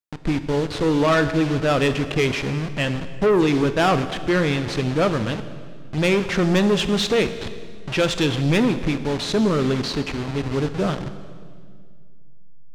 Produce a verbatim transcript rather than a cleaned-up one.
people so largely without education and wholly without experience in government made tremendous mistakes, just as many people similarly situated would have done.